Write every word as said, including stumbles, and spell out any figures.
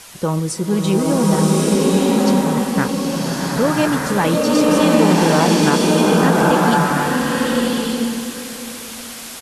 と結ぶ重要な道だった。峠道は一車線道ではあるが、比較的